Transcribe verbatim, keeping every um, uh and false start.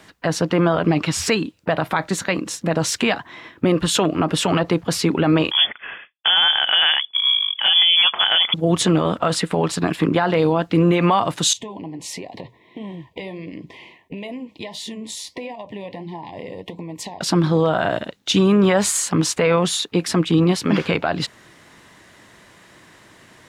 Altså det med, at man kan se, hvad der faktisk rent, hvad der sker med en person, når personen er depressiv eller manisk. Bruge til noget, også i forhold til den film, jeg laver. Det er nemmere at forstå, når man ser det. Mm. Øhm, men jeg synes, det jeg oplever i den her øh, dokumentar, som hedder Genius, som staves ikke som genius, men det kan I bare lige...